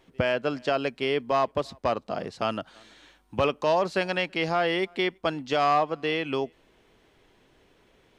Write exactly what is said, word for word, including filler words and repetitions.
पैदल चल के वापस परत आए सन। बलकौर सिंह ने कहा है कि पंजाब दे लोक